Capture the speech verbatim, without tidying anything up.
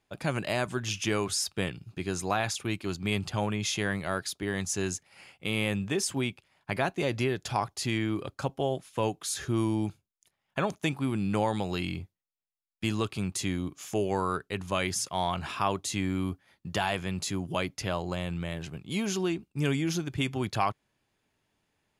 a kind of an average Joe spin, because last week it was me and Tony sharing our experiences, and this week I got the idea to talk to a couple folks who I don't think we would normally be looking to for advice on how to dive into whitetail land management. Usually, you know, usually the people we talk